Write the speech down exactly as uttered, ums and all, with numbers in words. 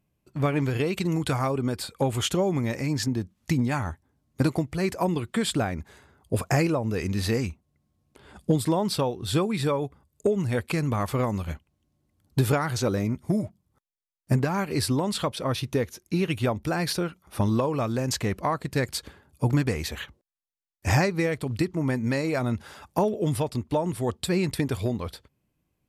waarin we rekening moeten houden met overstromingen eens in de tien jaar. Met een compleet andere kustlijn of eilanden in de zee. Ons land zal sowieso onherkenbaar veranderen. De vraag is alleen hoe. En daar is landschapsarchitect Erik-Jan Pleister van Lola Landscape Architects ook mee bezig. Hij werkt op dit moment mee aan een alomvattend plan voor tweeëntwintighonderd.